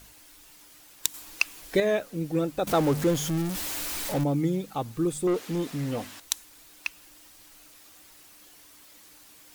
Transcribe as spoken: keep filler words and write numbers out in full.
Kɛ ngulan tata mo fɛn su ɔma mi a bloso ni ɲɔ.